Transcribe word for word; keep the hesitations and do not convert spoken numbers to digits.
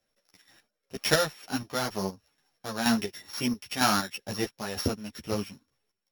The turf and gravel around it seemed to charge as if by a sudden explosion.